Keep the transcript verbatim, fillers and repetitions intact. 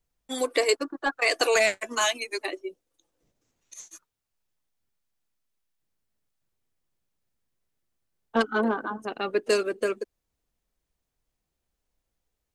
mudah itu kita kayak terlena gitu gak sih? Ah, ah, ah, ah, ah, betul betul betul.